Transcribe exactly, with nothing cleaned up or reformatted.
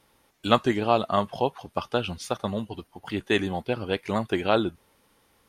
L'intégrale impropre partage un certain nombre de propriétés élémentaires avec l'intégrale